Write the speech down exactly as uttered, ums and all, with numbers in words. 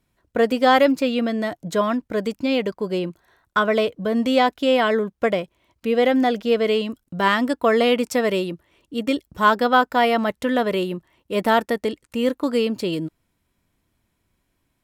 പ്രതികാരം ചെയ്യുമെന്ന് ജോൺ പ്രതിജ്ഞയെടുക്കുകയും അവളെ ബന്ദിയാക്കിയയാളുൾപ്പെടെ വിവരം നൽകിയവരെയും ബാങ്ക് കൊള്ളയടിച്ചവരെയും ഇതിൽ ഭാഗവാക്കായ മറ്റുള്ളവരെയും യഥാർത്ഥത്തിൽ തീർക്കുകയും ചെയ്യുന്നു.